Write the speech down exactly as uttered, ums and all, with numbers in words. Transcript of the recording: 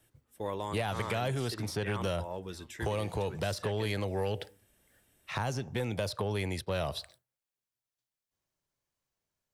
For a long yeah, time. Yeah, the guy who was considered the quote-unquote best goalie in the world hasn't been the best goalie in these playoffs.